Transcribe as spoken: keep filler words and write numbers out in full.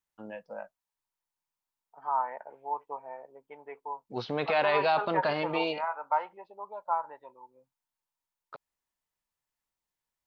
रहता है। हाँ यार वो तो है, लेकिन देखो उसमें अब क्या तो रहेगा, व्हीकल अपन कैसे कहीं भी। चलोगे यार, बाइक ले चलोगे या कार ले चलोगे?